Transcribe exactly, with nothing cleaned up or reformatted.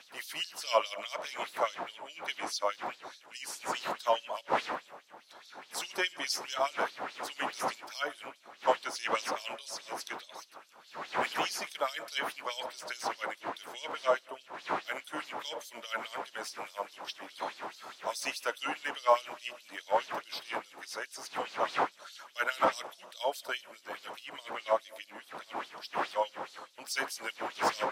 Die Vielzahl an Abhängigkeiten und Ungewissheiten ließen sich kaum ab. Zudem wissen wir alle, zumindest in Teilen, kommt es jeweils anders als gedacht. Wenn Risiken eintreffen, braucht es deshalb eine gute Vorbereitung, einen kühlen Kopf und einen angemessenen Handlungsspielraum. Aus Sicht der Grünliberalen bieten die heute bestehenden Gesetzesgrundlagen bei einer akut auftretenden Energiemangelage genügend Handlungsspielraum und setzen den Bundesrat